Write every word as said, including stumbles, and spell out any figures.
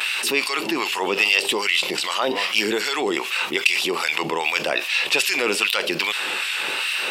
Свої корективи проведення цьогорічних змагань – ігри героїв, в яких Євген виборов медаль. Частина результатів